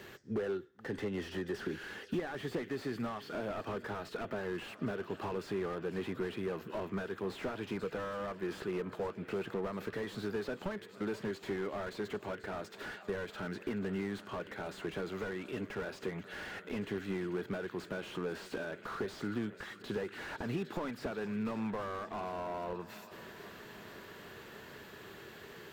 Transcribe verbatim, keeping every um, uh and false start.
will continue to do this week. Yeah, I should say this is not a, a podcast about medical policy or the nitty-gritty of, of medical strategy, but there are obviously important political ramifications of this. I'd point listeners to our sister podcast, the Irish Times In the News podcast, which has a very interesting interview with medical specialist uh, Chris Luke today, and he points at a number of